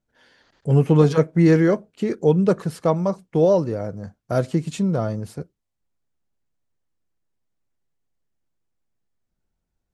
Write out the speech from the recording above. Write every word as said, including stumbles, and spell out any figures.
Unutulacak bir yeri yok ki onu da kıskanmak doğal yani. Erkek için de aynısı.